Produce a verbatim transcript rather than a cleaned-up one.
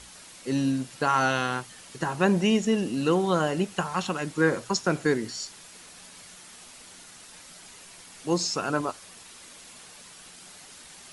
ال- بتاع بتاع فان ديزل، اللي هو ليه بتاع عشر اجزاء، فاست اند فيريوس. بص انا ما